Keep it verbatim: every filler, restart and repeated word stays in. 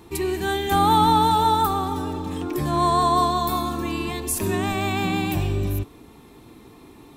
To the Lord, glory and strength.